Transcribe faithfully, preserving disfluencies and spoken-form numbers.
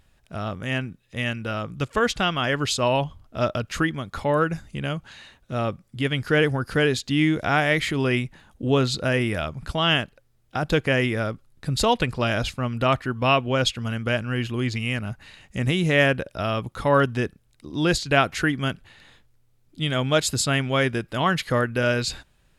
Um, and and uh, the first time I ever saw a, a treatment card, you know, uh, giving credit where credit's due, I actually was a uh, client. I took a uh, consulting class from Doctor Bob Westerman in Baton Rouge, Louisiana, and he had a card that listed out treatment, you know, much the same way that the Orange Card does.